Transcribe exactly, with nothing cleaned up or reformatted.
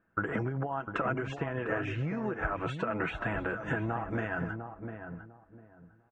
And we want to understand it as you would have us to understand it, and not man.